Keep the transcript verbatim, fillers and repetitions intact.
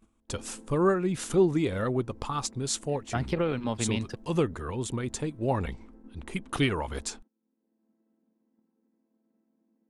to thoroughly fill the air with the past misfortune, anche proprio il movimento, so that other girls may take warning and keep clear of it.